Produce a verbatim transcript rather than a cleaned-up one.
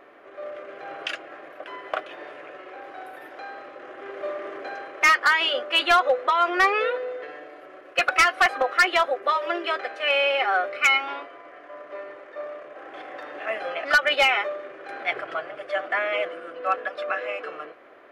Ơi, cái vô hụt bon nắng cái bạc cao Facebook hay vô hụt bon nắng vô tật che ở khang hai đường nè lâu đi ra nè comment cái chân đai đường con đăng cho ba hai comment